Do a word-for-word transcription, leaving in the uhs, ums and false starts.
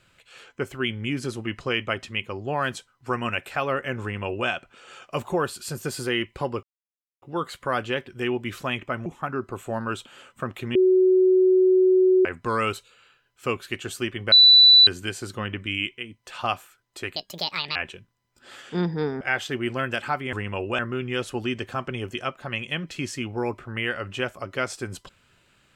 The three muses will be played by Tamika Lawrence, Ramona Keller, and Rima Webb. Of course, since this is a public works project, they will be flanked by one hundred performers from community five boroughs. Folks, get your sleeping bags, because this is going to be a tough ticket to get, I imagine. Mm-hmm. Ashley, we learned that Javier Rima Webb Munoz will lead the company of the upcoming M T C World premiere of Jeff Augustin's